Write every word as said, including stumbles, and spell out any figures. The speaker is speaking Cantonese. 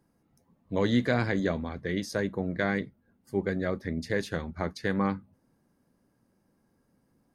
我依家喺油麻地西貢街，附近有停車場泊車嗎